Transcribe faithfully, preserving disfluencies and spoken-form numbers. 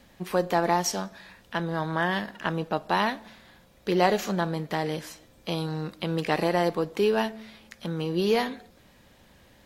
Un fuerte abrazo a mi mamá, a mi papá, pilares fundamentales en, en mi carrera deportiva, en mi vida.